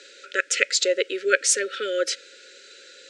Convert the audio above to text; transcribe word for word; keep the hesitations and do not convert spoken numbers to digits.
that texture that you've worked so hard